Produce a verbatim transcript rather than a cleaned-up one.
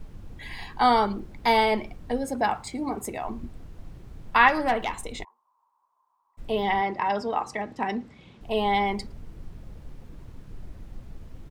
um, and it was about two months ago. I was at a gas station, and I was with Oscar at the time, and